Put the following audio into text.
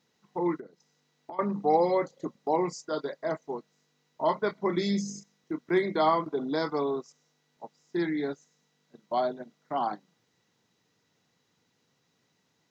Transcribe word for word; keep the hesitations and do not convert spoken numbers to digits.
stakeholders on board to bolster the efforts of the police to bring down the levels of serious and violent crime.